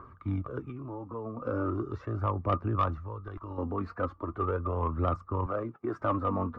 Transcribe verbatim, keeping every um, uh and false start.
i mogą się zaopatrywać w wodę do boiska sportowego w Laskowej. Jest tam zamontowany